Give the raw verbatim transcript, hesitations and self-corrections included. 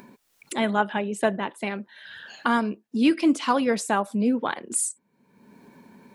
I love how you said that, Sam. Um, you can tell yourself new ones.